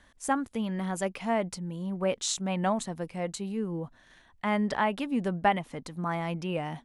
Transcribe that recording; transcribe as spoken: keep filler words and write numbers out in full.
Something has occurred to me which may not have occurred to you, and I give you the benefit of my idea.